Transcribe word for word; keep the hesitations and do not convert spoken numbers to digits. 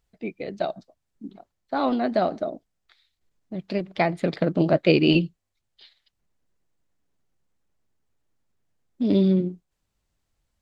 ठीक है, जाओ जाओ जाओ। जाओ ना, जाओ जाओ। मैं ट्रिप कैंसिल कर दूंगा तेरी। हम्म।